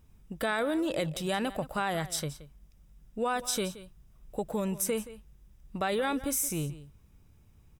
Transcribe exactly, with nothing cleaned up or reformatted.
Garo ni aduane kwakwa yache. Wache, kokonte, bayram pesie.